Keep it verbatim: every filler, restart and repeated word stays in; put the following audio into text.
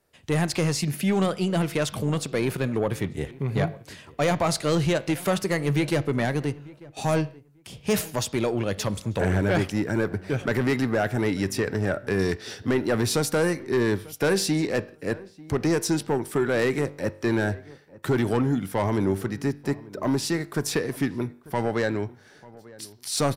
Det er, han skal have sine fire hundrede og enoghalvfjerds kroner tilbage for den lortefilm. Yeah. Mm-hmm. Ja. Og jeg har bare skrevet her, det er første gang, jeg virkelig har bemærket det. Hold kæft, hvor spiller Ulrik Thomsen dårligt. Ja, han er virkelig, han er, man kan virkelig mærke, at han er irriterende her. Øh, men jeg vil så stadig, øh, stadig sige, at, at på det her tidspunkt føler jeg ikke, at den er kørt i rundhyl for ham endnu. Fordi det, det, om et cirka kvarter i filmen, fra hvor vi er nu, så